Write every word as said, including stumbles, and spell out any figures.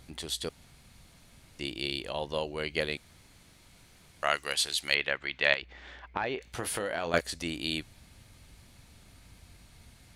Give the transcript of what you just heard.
to still D E, although we're getting progress is made every day. I prefer L X D E